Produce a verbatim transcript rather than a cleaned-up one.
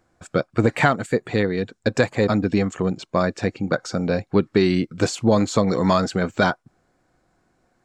But with a counterfeit period, A Decade Under the Influence by Taking Back Sunday would be this one song that reminds me of that.